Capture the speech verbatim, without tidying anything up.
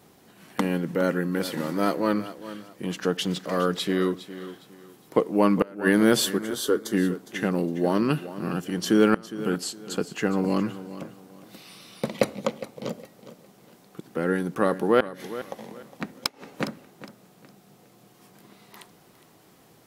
and a battery missing on that one. The instructions are to put one battery in this, which is set to channel one. I don't know if you can see that or not, but it's set to channel one. Put the battery in the proper way.